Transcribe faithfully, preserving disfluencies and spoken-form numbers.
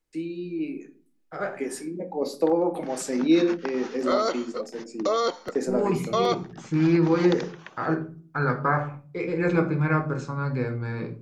sí, ah, que sí me costó como seguir eh, es One Piece, no sé si, si se lo ha Uy, visto. sí, sí, voy a, a la par. E- Eres la primera persona que me